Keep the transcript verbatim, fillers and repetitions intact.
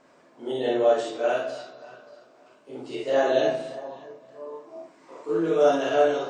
من الواجبات امتثالا، وكل ما نهانا